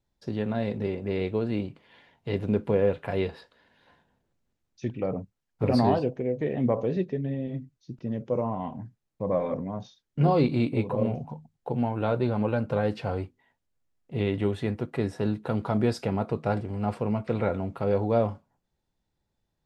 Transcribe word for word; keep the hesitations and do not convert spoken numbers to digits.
se llena de, de, de egos y es donde puede haber caídas. Sí, claro. Pero no, Entonces, yo creo que Mbappé sí tiene, sí tiene para, para dar más. no, y, y, y Jugador. como, como hablaba, digamos, la entrada de Xavi, eh, yo siento que es el, ca- un cambio de esquema total, de una forma que el Real nunca había jugado.